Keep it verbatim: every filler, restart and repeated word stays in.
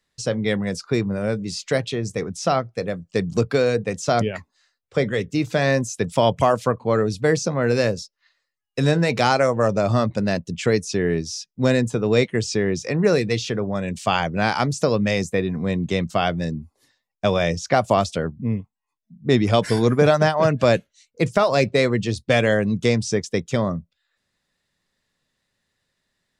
Seven game against Cleveland. They had these stretches. They would suck. They'd have, they'd look good. They'd suck. Yeah. Play great defense. They'd fall apart for a quarter. It was very similar to this. And then they got over the hump in that Detroit series, went into the Lakers series, and really they should have won in five. And I, I'm still amazed they didn't win game five in L A. Scott Foster mm. maybe helped a little bit on that one, but it felt like they were just better. In game six, they kill him.